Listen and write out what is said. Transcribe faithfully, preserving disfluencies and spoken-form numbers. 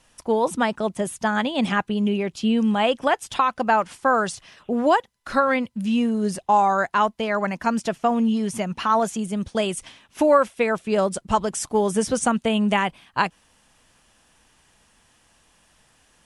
Schools, Michael Testani, and Happy New Year to you, Mike. Let's talk about first what current views are out there when it comes to phone use and policies in place for Fairfield Public Schools. This was something that uh,